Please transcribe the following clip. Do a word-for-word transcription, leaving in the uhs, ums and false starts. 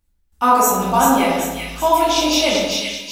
agus an baine, cáfuil sé sin.